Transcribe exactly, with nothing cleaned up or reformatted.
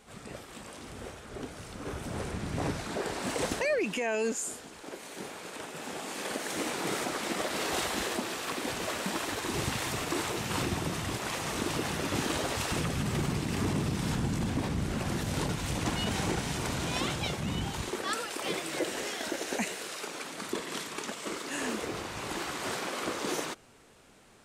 There he goes.